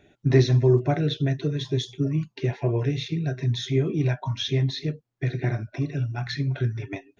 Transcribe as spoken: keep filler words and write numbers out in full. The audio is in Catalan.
Desenvolupar els mètodes d'estudi que afavoreixin l'atenció i la consciència per garantir el màxim rendiment.